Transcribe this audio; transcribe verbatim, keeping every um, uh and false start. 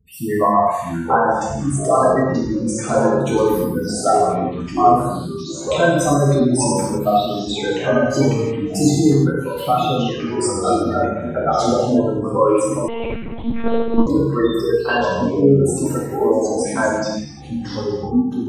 Here are and he's got this kind of joyfulness that I've spent time doing something in the fashion industry, and I sort of teaching that fashion was a lot more than clothes. It brings it and all these different qualities and